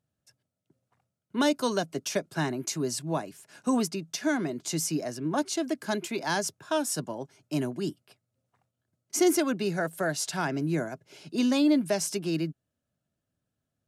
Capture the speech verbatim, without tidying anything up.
Michael left the trip planning to his wife, who was determined to see as much of the country as possible in a week. Since it would be her first time in Europe, Elaine investigated